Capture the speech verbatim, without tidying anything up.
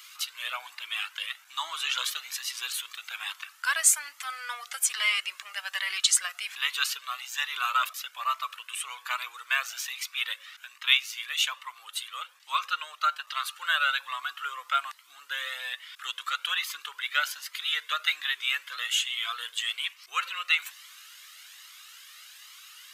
nu erau întemeiate, nouăzeci la sută din sesizări sunt întemeiate. Care sunt noutățile din punct de vedere legislativ? Legea semnalizării la raft separat a produselor care urmează să expire în trei zile și a promoțiilor. O altă noutate, transpunerea regulamentului european, unde producătorii sunt obligați să scrie toate ingredientele și alergenii. Ordinul de informare